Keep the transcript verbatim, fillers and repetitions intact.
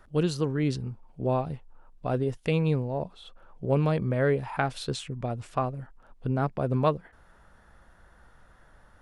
What is the reason why, by the Athenian laws, one might marry a half-sister by the father, but not by the mother?